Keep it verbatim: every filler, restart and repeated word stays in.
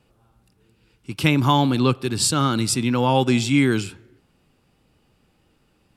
He came home, he looked at his son. He said, you know, all these years,